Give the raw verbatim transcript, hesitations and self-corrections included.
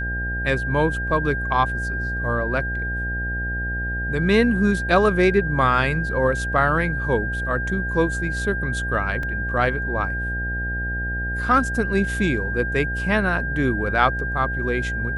as most public offices are elective. The men whose elevated minds or aspiring hopes are too closely circumscribed in private life constantly feel that they cannot do without the population which